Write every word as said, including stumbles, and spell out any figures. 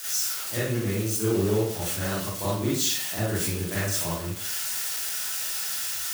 and remains the will of man upon which everything depends on.